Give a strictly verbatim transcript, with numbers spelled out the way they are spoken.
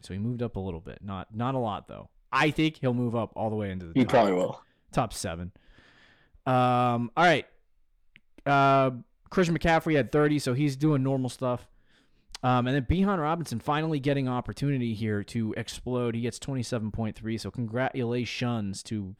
So he moved up a little bit. Not not a lot, though. I think he'll move up all the way into the he top. He probably will. Top seven. Um. All right. Uh, Christian McCaffrey had thirty, so he's doing normal stuff. Um, and then Bijan Robinson finally getting opportunity here to explode. He gets twenty-seven point three, so congratulations to